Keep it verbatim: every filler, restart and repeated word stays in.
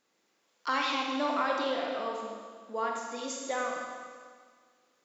I have no idea of what this done.